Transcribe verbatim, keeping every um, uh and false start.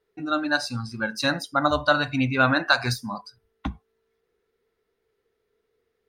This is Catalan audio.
En denominacions divergents van adoptar definitivament aquest mot.